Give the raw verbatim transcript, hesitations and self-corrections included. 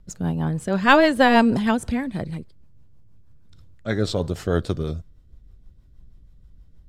what's going on. So how is um how's parenthood? I guess I'll defer to the